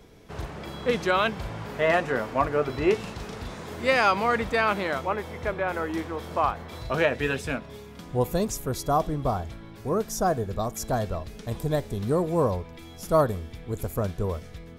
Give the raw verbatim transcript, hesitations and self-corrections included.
Hey, John. Hey, Andrew. Want to go to the beach? Yeah, I'm already down here. Why don't you come down to our usual spot? Okay, I'll be there soon. Well, thanks for stopping by. We're excited about Skybelt and connecting your world, starting with the front door.